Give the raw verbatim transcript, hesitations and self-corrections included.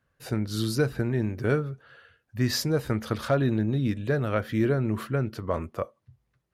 tzurzat-nni n ddheb deg snat n txelxalin-nni yellan ɣef yiran n ufella n tbanta.